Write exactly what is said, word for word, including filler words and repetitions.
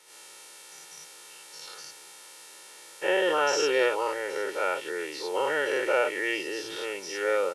And I still got one hundred thirty-five degrees. one hundred thirty-five degrees is going to grow.